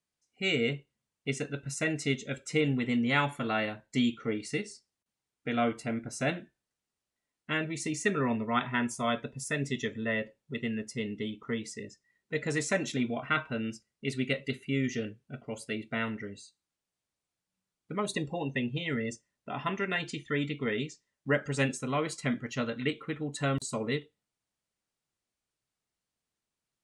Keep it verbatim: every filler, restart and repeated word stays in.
here is that the percentage of tin within the alpha layer decreases below ten percent. And we see similar on the right hand side, the percentage of lead within the tin decreases, because essentially what happens is we get diffusion across these boundaries. The most important thing here is that one hundred eighty-three degrees represents the lowest temperature that liquid will turn solid,